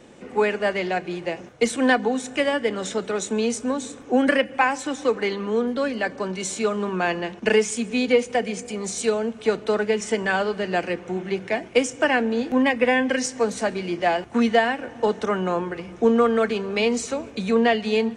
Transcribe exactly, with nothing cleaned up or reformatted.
Cuerda de la vida. Es una búsqueda de nosotros mismos, un repaso sobre el mundo y la condición humana. Recibir esta distinción que otorga el Senado de la República es para mí una gran responsabilidad. Cuidar otro nombre, un honor inmenso y un aliento